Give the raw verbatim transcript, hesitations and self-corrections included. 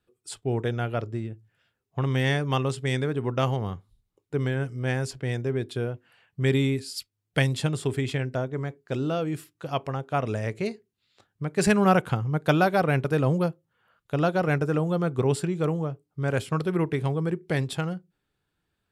Support ਇੰਨਾ ਕਰਦੀ ਹੈ। ਹੁਣ ਮੈਂ ਮੰਨ ਲਓ ਸਪੇਨ ਦੇ ਵਿੱਚ ਬੁੱਢਾ ਹੋਵਾਂ ਅਤੇ ਮੈਂ ਮੈਂ ਸਪੇਨ ਦੇ ਵਿੱਚ ਮੇਰੀ ਪੈਨਸ਼ਨ ਸੁਫੀਸ਼ੀਐਂਟ ਆ ਕਿ ਮੈਂ ਇਕੱਲਾ ਵੀ ਆਪਣਾ ਘਰ ਲੈ ਕੇ ਮੈਂ ਕਿਸੇ ਨੂੰ ਨਾ ਰੱਖਾਂ, ਮੈਂ ਇਕੱਲਾ ਘਰ ਰੈਂਟ 'ਤੇ ਲਊਂਗਾ, ਇਕੱਲਾ ਘਰ ਰੈਂਟ 'ਤੇ ਲਊਂਗਾ, ਮੈਂ ਗਰੋਸਰੀ ਕਰੂੰਗਾ, ਮੈਂ ਰੈਸਟੋਰੈਂਟ 'ਤੇ ਵੀ ਰੋਟੀ ਖਾਊਂਗਾ, ਮੇਰੀ ਪੈਨਸ਼ਨ